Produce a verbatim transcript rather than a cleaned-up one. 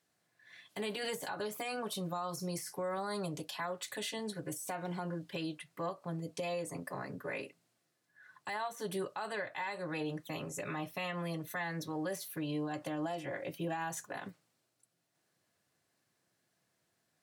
And I do this other thing, which involves me squirreling into couch cushions with a seven hundred page book when the day isn't going great. I also do other aggravating things that my family and friends will list for you at their leisure if you ask them.